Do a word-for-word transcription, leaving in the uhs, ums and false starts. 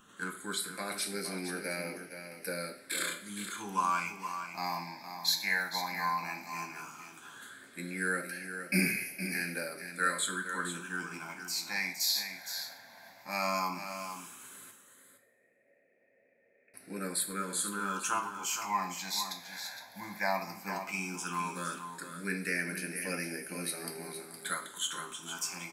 And of course the botulism or the, the, the, the E. coli um, scare going on in, in, uh, in Europe. And uh, they're also reporting it here in the United States. Um, what else? What else? And a tropical storm just moved out of the Philippines, and all the, the wind damage and flooding that goes on with tropical storms, and that's heading